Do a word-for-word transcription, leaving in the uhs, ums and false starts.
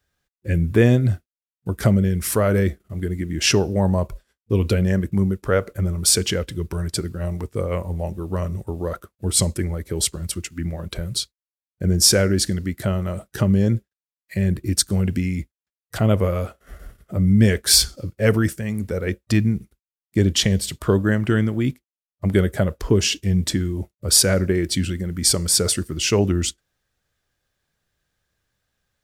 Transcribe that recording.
And then we're coming in Friday. I'm going to give you a short warm up, little dynamic movement prep, and then I'm going to set you out to go burn it to the ground with a, a longer run or ruck or something like hill sprints, which would be more intense. And then Saturday's going to be kind of come in, and it's going to be kind of a, a mix of everything that I didn't get a chance to program during the week. I'm going to kind of push into a Saturday. It's usually going to be some accessory for the shoulders.